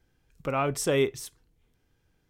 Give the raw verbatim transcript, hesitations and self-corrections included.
but I would say it's